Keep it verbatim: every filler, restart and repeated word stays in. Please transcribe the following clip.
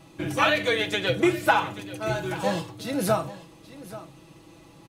아니 그 저 저 밉상. 하나 둘 셋. 진상.